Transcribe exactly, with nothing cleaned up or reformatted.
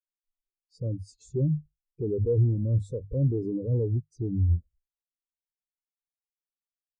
sans discussion, que le dernier nom sortant désignera la victime.